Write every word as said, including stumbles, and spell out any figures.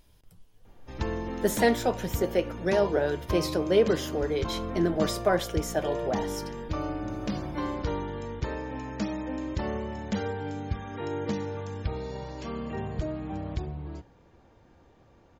The Central Pacific Railroad faced a labor shortage in the more sparsely settled West.